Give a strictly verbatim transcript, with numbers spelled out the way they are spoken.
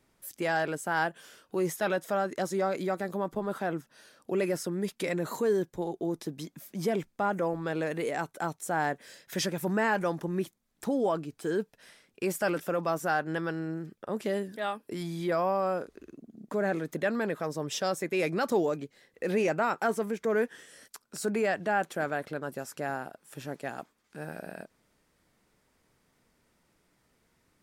eller så här. Och istället för att alltså jag, jag kan komma på mig själv och lägga så mycket energi på att typ hjälpa dem eller att, att så här, försöka få med dem på mitt tåg typ, istället för att bara så här, nej men okej, okay, ja. jag går hellre till den människan som kör sitt egna tåg redan, alltså förstår du? Så det, där tror jag verkligen att jag ska försöka eh,